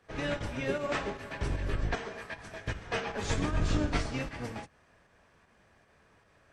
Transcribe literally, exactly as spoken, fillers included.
give you as much as you can.